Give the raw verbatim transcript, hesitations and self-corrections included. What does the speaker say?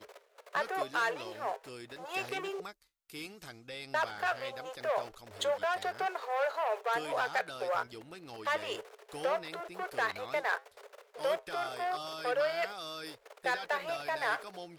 Nó cười lăn lộn, cười đến chảy nước mắt, khiến thằng Đen và hai đám chăn trâu không hiểu gì cả. Cười đã đời thằng Dũng mới ngồi dậy, cố nén tiếng cười nói: Ôi trời ơi, má ơi, thì ra trên đời này có môn